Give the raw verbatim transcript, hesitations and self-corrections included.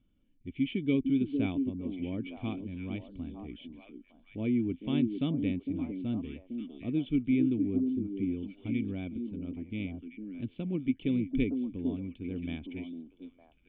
If you should go through the South on those large cotton and rice plantations, while you would find some dancing on Sunday, others would be in the woods and fields hunting rabbits and other game, and some would be killing pigs belonging to their masters.